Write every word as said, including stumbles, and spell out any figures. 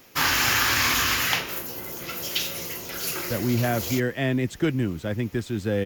that we have here, and it's good news. I think this is a